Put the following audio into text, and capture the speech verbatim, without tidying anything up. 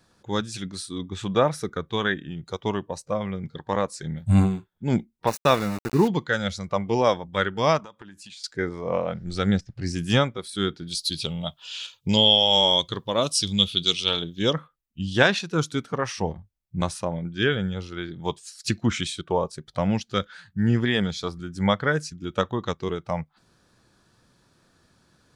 руководитель государства, который, который поставлен корпорациями. Mm. Ну, поставлен это грубо, конечно, там была борьба, да, политическая за, за место президента, все это действительно. Но корпорации вновь одержали верх. И я считаю, что это хорошо на самом деле, нежели вот в текущей ситуации, потому что не время сейчас для демократии, для такой, которая там